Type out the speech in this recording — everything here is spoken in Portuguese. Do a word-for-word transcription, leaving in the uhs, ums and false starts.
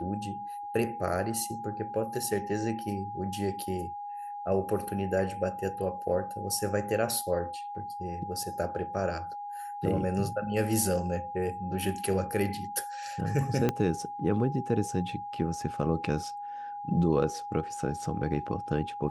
estude, prepare-se, porque pode ter certeza que o dia que a oportunidade bater a tua porta, você vai ter a sorte, porque você está preparado. Pelo Eita. menos da minha visão, né? É do jeito que eu acredito. Não, com certeza. E é muito interessante que você falou que as duas profissões são mega importantes,